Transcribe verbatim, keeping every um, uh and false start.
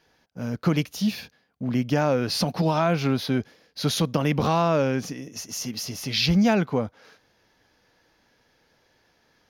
euh, collectif où les gars euh, s'encouragent, se, se sautent dans les bras. Euh, c'est, c'est, c'est, c'est génial, quoi.